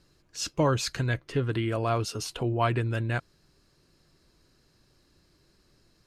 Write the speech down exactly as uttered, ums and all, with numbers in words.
Sparse connectivity allows us to widen the network.